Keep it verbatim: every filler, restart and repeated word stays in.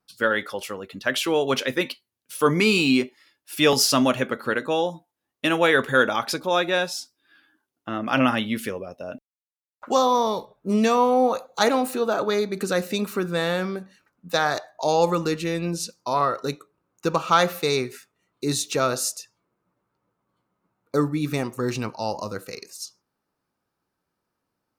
very culturally contextual, which I think for me feels somewhat hypocritical in a way, or paradoxical, I guess. Um, I don't know how you feel about that. Well, no, I don't feel that way, because I think for them that all religions are like, the Baha'i faith is just a revamped version of all other faiths.